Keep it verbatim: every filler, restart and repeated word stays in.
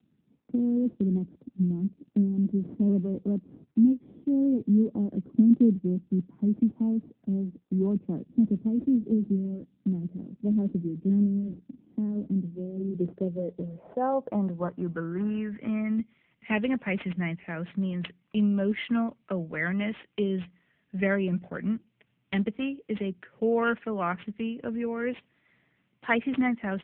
for the next month, and to celebrate, let's make sure that you are acquainted with the Pisces house of your chart. Now, so Pisces is your ninth house, the house of your journeys, how and where you discover yourself and what you believe in. Having a Pisces ninth house means emotional awareness is very important. Empathy is a core philosophy of yours. Pisces ninth house